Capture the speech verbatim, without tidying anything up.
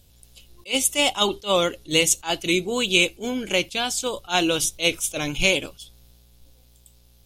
Este autor les atribuye un rechazo a los extranjeros.